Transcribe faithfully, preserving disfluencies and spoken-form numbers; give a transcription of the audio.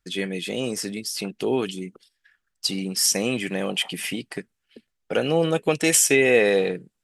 de emergência, de extintor, de, de incêndio, né? Onde que fica, para não, não acontecer